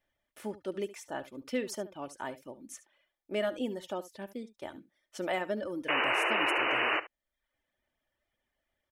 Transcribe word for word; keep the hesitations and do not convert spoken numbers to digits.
Fotoblixtar från tusentals iPhones, medan innerstadstrafiken, som även under de bästa omständigheter